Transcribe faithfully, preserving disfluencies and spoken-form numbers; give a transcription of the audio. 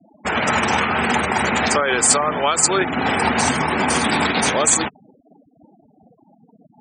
Tell you his son, Wesley. Wesley.